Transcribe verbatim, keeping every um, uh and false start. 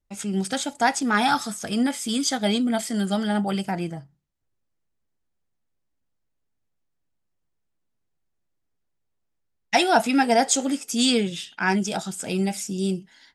في المستشفى بتاعتي معايا اخصائيين نفسيين شغالين بنفس النظام اللي انا بقولك عليه ده. ايوه، في مجالات شغل كتير عندي اخصائيين نفسيين.